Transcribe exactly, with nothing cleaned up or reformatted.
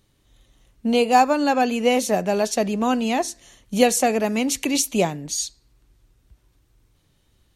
Negaven la validesa de les cerimònies i els sagraments cristians.